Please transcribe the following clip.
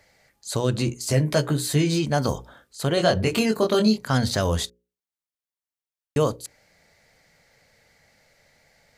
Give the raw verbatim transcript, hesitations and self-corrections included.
掃除、洗濯、炊事など、それができることに感謝をし、よ